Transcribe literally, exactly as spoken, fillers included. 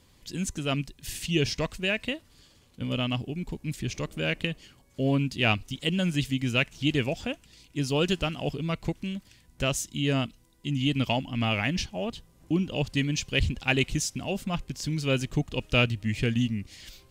insgesamt vier Stockwerke. Wenn wir da nach oben gucken, vier Stockwerke. Und ja, die ändern sich, wie gesagt, jede Woche. Ihr solltet dann auch immer gucken, dass ihr in jeden Raum einmal reinschaut und auch dementsprechend alle Kisten aufmacht, beziehungsweise guckt, ob da die Bücher liegen.